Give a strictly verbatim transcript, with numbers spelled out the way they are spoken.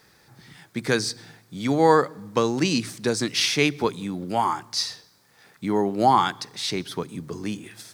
Because your belief doesn't shape what you want. Your want shapes what you believe.